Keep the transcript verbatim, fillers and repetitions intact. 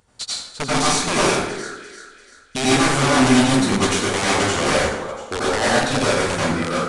Så det var fel. Even from the into which the waters lay, were all together from the earth.